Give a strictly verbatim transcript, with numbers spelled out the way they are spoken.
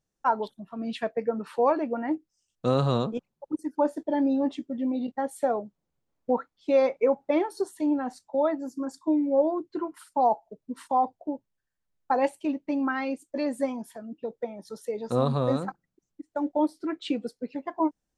água, conforme a gente vai pegando fôlego, né? Uhum. E é como se fosse para mim um tipo de meditação. Porque eu penso sim nas coisas, mas com outro foco. O foco parece que ele tem mais presença no que eu penso, ou seja, são uhum. pensamentos que estão construtivos. Porque o que acontece